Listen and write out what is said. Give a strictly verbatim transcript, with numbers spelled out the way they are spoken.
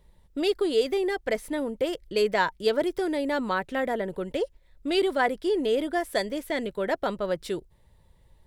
మీకు ఏదైనా ప్రశ్న ఉంటే లేదా ఎవరితోనైనా మాట్లాడాలనుకుంటే, మీరు వారికి నేరుగా సందేశాన్ని కూడా పంపవచ్చు.